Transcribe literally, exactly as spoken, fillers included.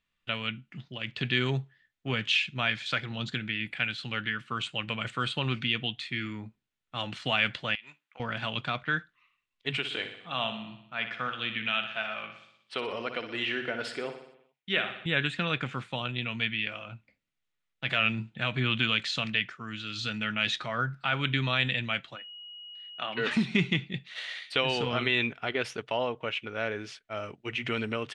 that I would like to do, which my second one's going to be kind of similar to your first one, but my first one would be able to um, fly a plane or a helicopter. Interesting. Um, I currently do not have. So uh, like a leisure kind of skill? Yeah, yeah, just kind of like a for fun, you know, maybe uh, like on how people do like Sunday cruises in their nice car. I would do mine in my plane. Um, sure. so, so, I mean, I guess the follow-up question to that is, uh, would you join the military